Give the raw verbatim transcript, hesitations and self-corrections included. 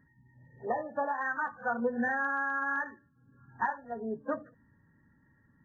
ليس لها مصدر للمال الذي تكسب